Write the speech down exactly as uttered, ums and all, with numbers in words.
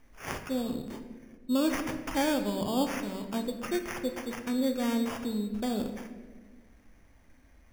things. Most terrible, also, are the tricks which this underground scheme plays.